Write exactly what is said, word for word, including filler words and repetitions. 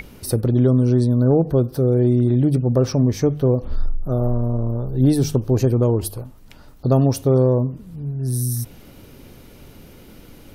Есть определенный жизненный опыт, и люди по большому счету ездят, чтобы получать удовольствие. Потому что